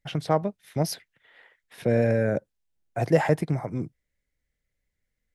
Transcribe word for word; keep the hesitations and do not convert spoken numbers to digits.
عشان صعبة في مصر، فهتلاقي حياتك مح...